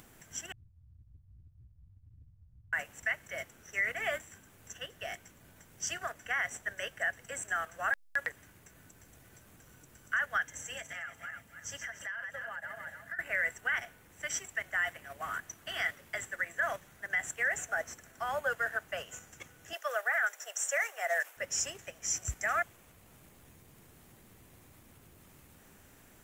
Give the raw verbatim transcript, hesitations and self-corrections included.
She I expect it. Here it is. Take it. She won't guess the makeup is non-waterproof. I want to see it now. She comes out of the water. Her hair is wet, so she's been diving a lot. And, as the result, the mascara smudged all over her face. People around keep staring at her, but she thinks she's darn